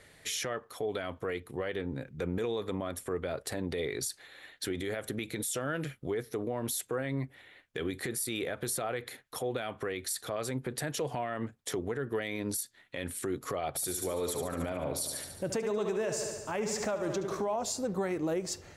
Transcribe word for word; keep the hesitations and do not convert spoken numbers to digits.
sharp cold outbreak right in the middle of the month for about ten days. So we do have to be concerned with the warm spring that we could see episodic cold outbreaks causing potential harm to winter grains and fruit crops as well as ornamentals. Now take a look at this. Ice coverage across the Great Lakes